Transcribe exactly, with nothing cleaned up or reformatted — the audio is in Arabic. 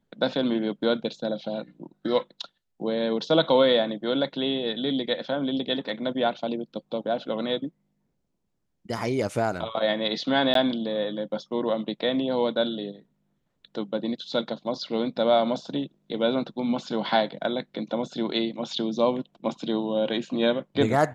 ده فيلم بي- بيودي رسالة فعلا، وبيو- و- ورسالة قوية يعني. بيقول لك ليه ليه اللي جاي فاهم، ليه اللي جاي لك أجنبي عارف عليه بالطبطاب، عارف الأغنية دي؟ دي حقيقه فعلا. اه يعني اشمعنى يعني اللي اللي باسبوره أمريكاني هو ده اللي تبقى دنيته سالكة في مصر، وأنت بقى مصري يبقى لازم تكون مصري وحاجة. قال لك أنت مصري وإيه؟ مصري وظابط، مصري ورئيس نيابة كده. بجد